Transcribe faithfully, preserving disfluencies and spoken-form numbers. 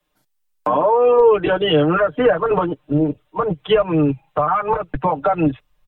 โอ้เดี๋ยวนี้รัสเซียมันมันเกี่ยมทหารมันป้องกัน